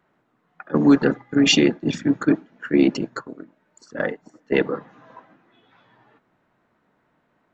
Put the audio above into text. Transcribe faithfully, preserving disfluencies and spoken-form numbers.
I would appreciate if you could create a code size table.